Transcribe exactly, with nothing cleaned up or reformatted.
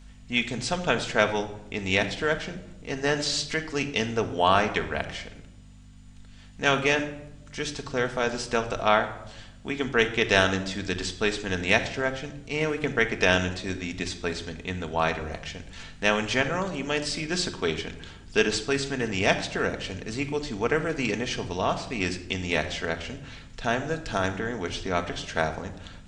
You can sometimes travel in the x direction and then strictly in the y direction. Now again, just to clarify this delta r, we can break it down into the displacement in the x direction, and we can break it down into the displacement in the y direction. Now in general, you might see this equation. The displacement in the x direction is equal to whatever the initial velocity is in the x direction times the time during which the object's traveling